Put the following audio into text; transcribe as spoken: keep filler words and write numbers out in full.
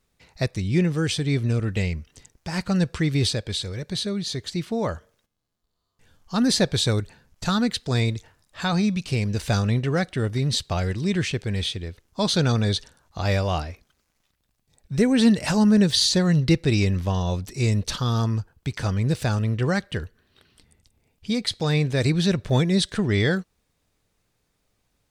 at the University of Notre Dame. Back on the previous episode, episode sixty-four. On this episode, Tom explained how he became the founding director of the Inspired Leadership Initiative, also known as I L I. There was an element of serendipity involved in Tom becoming the founding director. He explained that he was at a point in his career